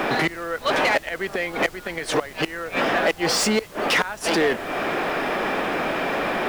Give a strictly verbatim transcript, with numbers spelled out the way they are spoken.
computer, and everything, everything is right here, and you see it casted